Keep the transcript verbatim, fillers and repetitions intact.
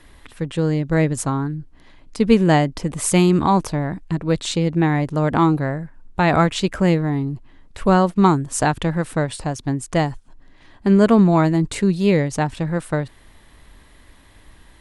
for Julia Brabazon to be led to the same altar at which she had married Lord Ongar by Archie Clavering twelve months after her first husband's death, and little more than two years after her first